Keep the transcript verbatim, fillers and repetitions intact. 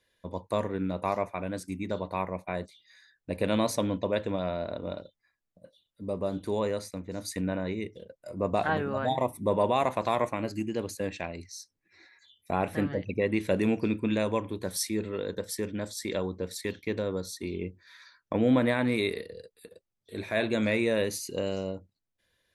بضطر ان اتعرف على ناس جديده، بتعرف عادي. لكن انا اصلا من طبيعتي ما ما- ببقى انطوائي اصلا في نفسي، ان انا ايه، ببقى, ببقى ايوه، ايوه. بعرف ببقى بعرف اتعرف على ناس جديده، بس انا مش عايز. فعارف انت تمام. الحكايه دي، فدي ممكن يكون لها برضو تفسير تفسير نفسي او تفسير كده بس. عموما يعني الحياه الجامعيه